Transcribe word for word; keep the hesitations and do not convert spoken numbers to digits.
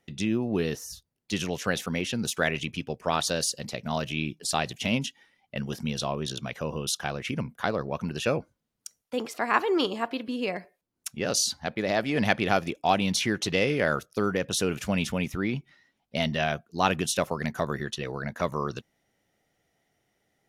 to do with digital transformation, the strategy, people, process, and technology sides of change. And with me, as always, is my co-host, Kyler Cheatham. Kyler, welcome to the show. Thanks for having me. Happy to be here. Yes, happy to have you and happy to have the audience here today, our third episode of twenty twenty-three. And uh, a lot of good stuff we're going to cover here today. We're going to cover the